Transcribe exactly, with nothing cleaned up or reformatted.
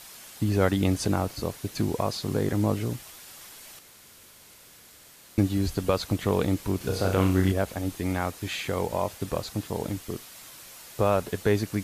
These are the ins and outs of the two oscillator module. And use the bus control input, as I don't really have anything now to show off the bus control input. But it basically